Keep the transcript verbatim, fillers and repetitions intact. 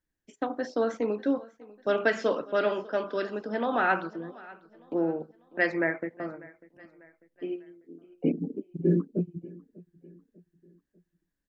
E são pessoas, assim, muito foram pessoa foram cantores muito renomados, né, o Freddie Mercury falando. E